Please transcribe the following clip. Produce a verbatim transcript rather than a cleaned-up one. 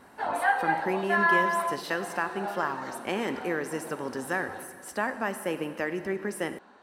From premium gifts to show-stopping flowers and irresistible desserts, start by saving thirty-three percent